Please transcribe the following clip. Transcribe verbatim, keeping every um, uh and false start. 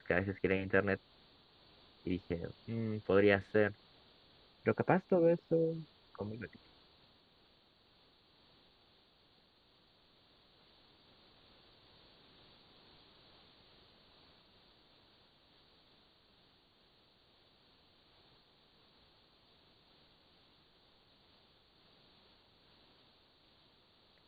que a veces quieren internet. Y dije, mmm, podría ser. Pero capaz todo eso conmigo.